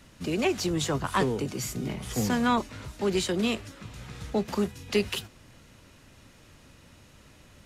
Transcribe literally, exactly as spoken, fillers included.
っていうね事務所があってですね、そ, そのオーディションに送ってきて。